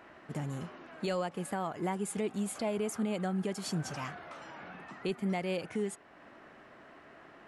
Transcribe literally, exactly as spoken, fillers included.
보더니 여호와께서 라기스를 이스라엘의 손에 넘겨주신지라. 이튿날에 그